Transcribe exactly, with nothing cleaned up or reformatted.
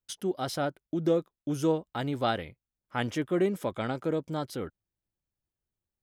वस्तू आसात उदक, उजो आनी वारें. हांचे कडेन फकाणां करप ना चड.